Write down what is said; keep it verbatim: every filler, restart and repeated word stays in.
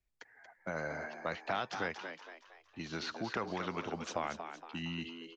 äh, bei Star Trek diese Scooter, wo sie mit rumfahren, die